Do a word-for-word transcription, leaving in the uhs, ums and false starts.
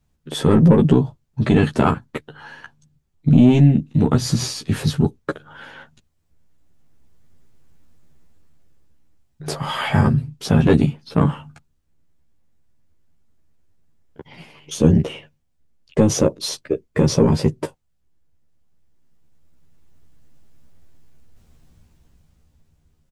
السؤال برضو ممكن يخدعك. مين مؤسس الفيسبوك؟ صح يا عم، سهلة دي صح. استني. كاس كاس سبعة ستة.